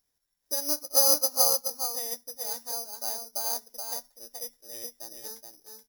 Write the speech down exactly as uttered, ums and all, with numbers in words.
Some of all the holes and places are held by the body, the sisters and